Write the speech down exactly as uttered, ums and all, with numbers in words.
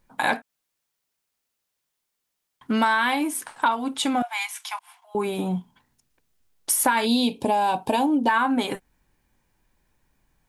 Mas a última vez que eu fui sair pra, pra andar mesmo,